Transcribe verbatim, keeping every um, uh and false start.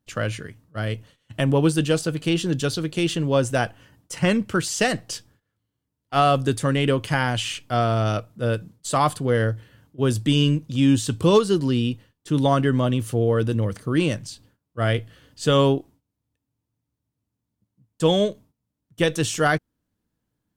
treasury, right? And what was the justification? The justification was that ten percent of the Tornado Cash uh, the software was being used supposedly to launder money for the North Koreans, right? So don't get distracted.